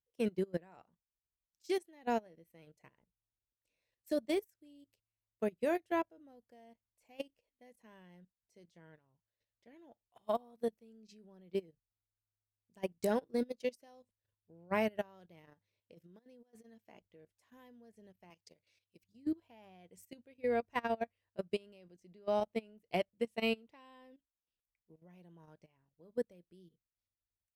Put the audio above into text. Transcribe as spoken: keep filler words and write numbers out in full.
can do it all, just not all at the same time. So this week, for your drop of mocha, take the time to journal. Journal all the things you want to do. Like, don't limit yourself. Write it all down. If money wasn't a factor, if time wasn't a factor, if you had a superhero power of being able to do all things at the same time, write them all down. What would they be?